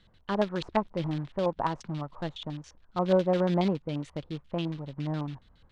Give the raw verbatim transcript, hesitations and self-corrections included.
Out of respect for him, Philip asked no more questions, although there were many things that he fain would have known.